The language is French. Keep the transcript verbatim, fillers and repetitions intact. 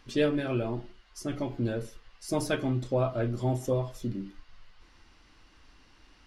Pierre Merlan, cinquante-neuf, cent cinquante-trois à Grand-Fort-Philippe